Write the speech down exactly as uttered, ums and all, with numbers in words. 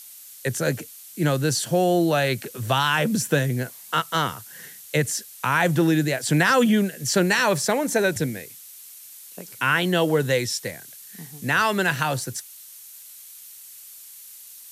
It's like, you know, this whole like vibes thing. Uh-uh. It's, I've deleted the app. So now you, so now if someone said that to me, like, I know where they stand. Mm-hmm. Now I'm in a house that's